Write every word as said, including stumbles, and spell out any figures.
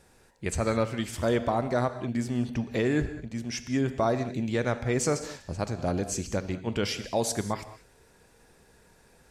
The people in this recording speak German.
Jetzt hat er natürlich freie Bahn gehabt in diesem Duell, in diesem Spiel bei den Indiana Pacers. Was hat denn da letztlich dann den Unterschied ausgemacht?